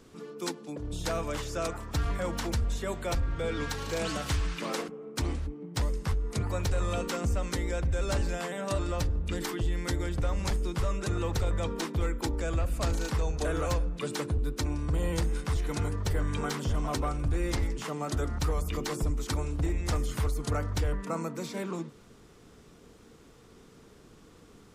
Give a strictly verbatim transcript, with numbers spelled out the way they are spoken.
Tu puxavas saco, eu puxei o cabelo dela. Enquanto ela dança, amiga dela já enrolou. Nós fugimos e gostamos tudo de louco. Caga por twerk, que ela faz é tão bom. Ela gosta de dormir, diz que me queima e me chama bandido. Me chama de ghost, que eu tô sempre escondido. Tanto esforço pra quê? Pra me deixar iludido.